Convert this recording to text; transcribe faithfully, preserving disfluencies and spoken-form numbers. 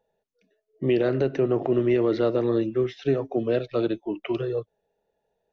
Miranda té una economia basada en la indústria, el comerç, l'agricultura i el turisme.